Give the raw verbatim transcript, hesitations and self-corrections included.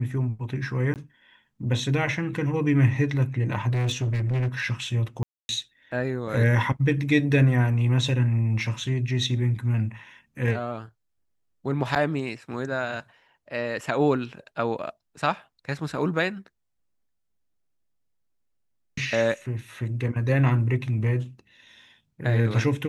فيهم بطيء شوية، بس ده عشان كان هو بيمهد لك للأحداث وبيبني لك الشخصيات كويس. ايوه ايوه. آه، حبيت جدا يعني مثلا شخصية جيسي بينكمان. آه، اه، والمحامي اسمه ايه ده؟ آه ساول، او صح كان اسمه ساول باين. آه في في الجمدان عن بريكنج باد. انت ايوه. شفته؟